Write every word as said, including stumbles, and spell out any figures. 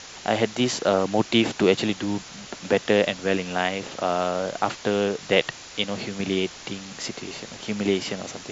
I had this uh, motive to actually do better and well in life uh, after that you know humiliating situation humiliation or something